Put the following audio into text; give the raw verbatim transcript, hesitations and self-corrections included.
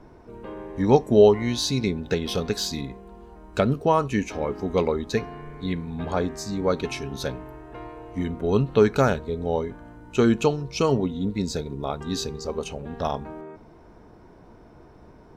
如果過於思念地上的事，僅關注財富嘅累積，而唔係智慧嘅傳承，原本對家人嘅愛，最終將會演變成難以承受嘅重擔。